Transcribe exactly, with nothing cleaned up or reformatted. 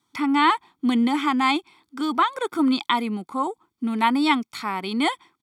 मोगथाङा मोननो हानाय गोबां रोखोमनि आरिमुखौ नुनानै आं थारैनो